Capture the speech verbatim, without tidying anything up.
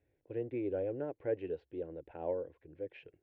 But indeed, I am not prejudiced beyond the power of conviction.